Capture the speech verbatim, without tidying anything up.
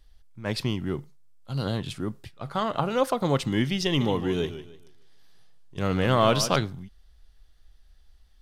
makes me real, I don't know, just real, I can't, I don't know if I can watch movies anymore, really. You know what I mean? I just like...